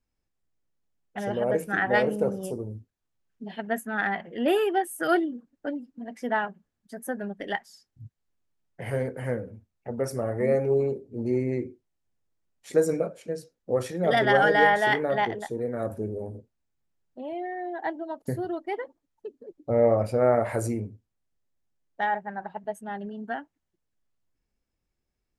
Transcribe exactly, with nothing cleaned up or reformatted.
انا عشان لو بحب عرفت اسمع لو عرفت اغاني. هتتصدمي. بحب اسمع ليه؟ بس قولي قولي، مالكش دعوه، مش هتصدق، ما تقلقش. بحب اسمع اغاني ل مش لازم بقى مش لازم هو شيرين عبد لا لا الوهاب يعني لا لا شيرين لا عبد لا. شيرين عبد الوهاب. يا قلبي مكسور وكده. اه عشان انا حزين. تعرف انا بحب اسمع لمين بقى؟